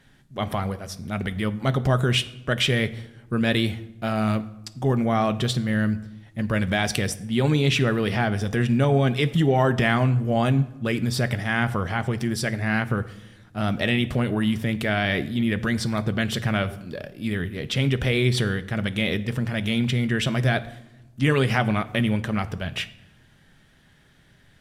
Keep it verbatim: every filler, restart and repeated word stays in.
I'm fine with. That's not a big deal. Michael Parker, Brek Shea, Remedi, uh, Gordon Wild, Justin Merrim, and Brendan Vasquez. The only issue I really have is that there's no one, if you are down one late in the second half or halfway through the second half or um, at any point where you think uh, you need to bring someone off the bench to kind of either change a pace or kind of a, ga- a different kind of game changer or something like that, you don't really have one, anyone coming off the bench.